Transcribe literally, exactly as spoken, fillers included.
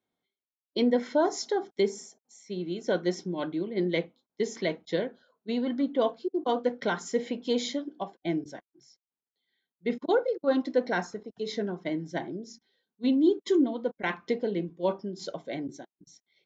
In the first of this series or this module in lec this lecture, we will be talking about the classification of enzymes. Before we go into the classification of enzymes, we need to know the practical importance of enzymes.